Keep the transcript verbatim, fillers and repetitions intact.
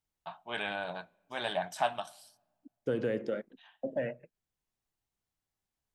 啊，为了为了两餐嘛。对对对，OK。